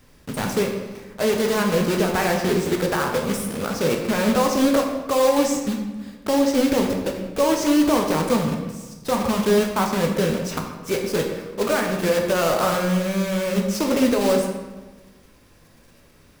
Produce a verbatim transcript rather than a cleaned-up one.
这样，所以而且再加上你的主角大概是是一个大公司嘛，所以可能勾心斗勾勾心斗角勾心斗角这种状况就会发生的更常见，所以我个人觉得，嗯，说不定等我